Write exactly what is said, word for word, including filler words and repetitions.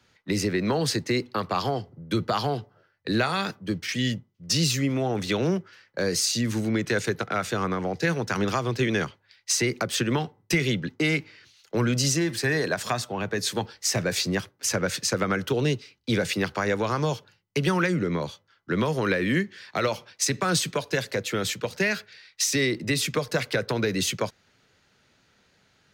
Les événements, c'était un par an, deux par an. Là, depuis dix-huit mois environ, euh, si vous vous mettez à, fait, à faire un inventaire, on terminera à vingt et une heures. C'est absolument terrible. Et on le disait, vous savez, la phrase qu'on répète souvent, ça va finir, ça va, ça va mal tourner, il va finir par y avoir un mort. Eh bien, on l'a eu, le mort. Le mort, on l'a eu. Alors, c'est pas un supporter qui a tué un supporter, c'est des supporters qui attendaient des supporters.